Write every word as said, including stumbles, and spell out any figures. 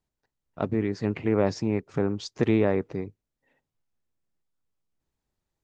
अभी रिसेंटली वैसी एक फिल्म स्त्री आई थी।